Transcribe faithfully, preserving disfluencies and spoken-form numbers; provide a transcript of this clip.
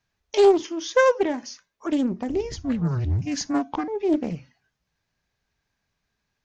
En sus obras, orientalismo y modernismo convive.